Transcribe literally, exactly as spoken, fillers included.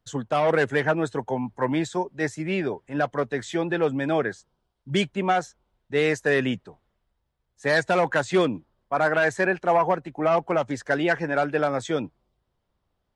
El resultado refleja nuestro compromiso decidido en la protección de los menores, víctimas de este delito. Sea esta la ocasión para agradecer el trabajo articulado con la Fiscalía General de la Nación,